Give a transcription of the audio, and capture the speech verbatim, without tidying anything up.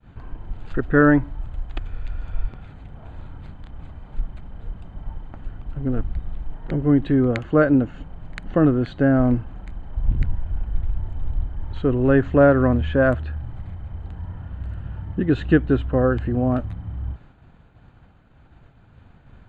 preparing. I'm gonna I'm going to uh, flatten the front of this down so it'll lay flatter on the shaft. You can skip this part if you want.